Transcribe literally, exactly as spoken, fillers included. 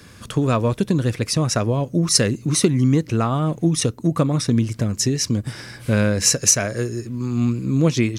On retrouve à avoir toute une réflexion à savoir où, ça, où se limite l'art, où, se, où commence le militantisme. Euh, ça, ça, euh, moi, j'ai,